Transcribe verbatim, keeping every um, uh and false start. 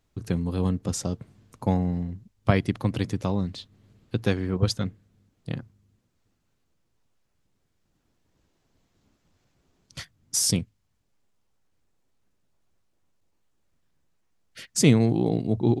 que também morreu ano passado, com pai tipo com trinta e tal anos. Até viveu bastante. Yeah. Sim. Sim, o, o,